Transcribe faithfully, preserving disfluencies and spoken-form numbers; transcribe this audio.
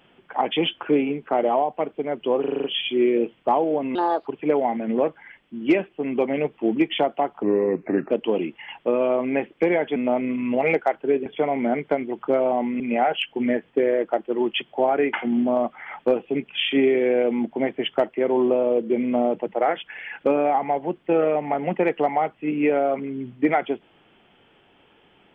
acești câini care au aparținători și stau în curțile oamenilor ies în domeniul public și atacă trecătorii. Ne sperie în unele cartiere de fenomen, pentru că în Iași, cum este cartierul Cicoarei, cum sunt și cum este și cartierul din Tătăraș, am avut mai multe reclamații din acest